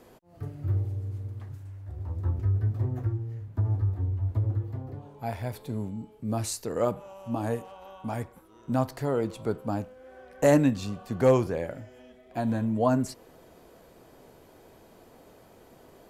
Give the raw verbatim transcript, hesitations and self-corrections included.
I have to muster up my, my, not courage, but my energy to go there. And then once